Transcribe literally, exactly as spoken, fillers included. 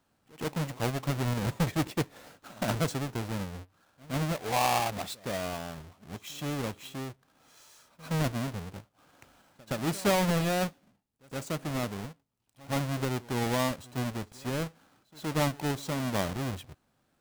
조금 거북하겠네요. 이렇게 안 하셔도 되잖아요. 그냥 와 맛있다. 역시 역시 한마디면 됩니다. 자, 리사오노의 야사피나도 환히베르토와 스토리베츠의 소단코 삼바를 연습합니다.